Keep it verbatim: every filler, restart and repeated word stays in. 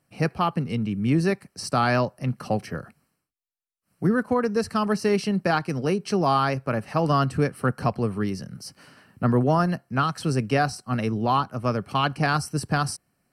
hip-hop and indie music, style, and culture. We recorded this conversation back in late July, but I've held on to it for a couple of reasons. Number one, Knox was a guest on a lot of other podcasts this past